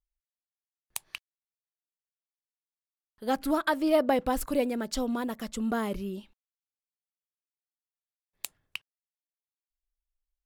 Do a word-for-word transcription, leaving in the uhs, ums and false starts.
Gatua athire bypass kuria nyama choma na kachumbari.